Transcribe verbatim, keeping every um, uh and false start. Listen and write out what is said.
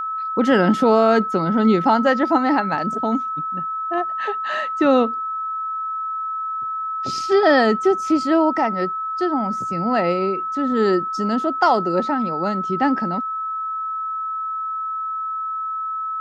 我只能说，怎么说，女方在这方面还蛮聪明的，就是就其实我感觉这种行为就是只能说道德上有问题，但可能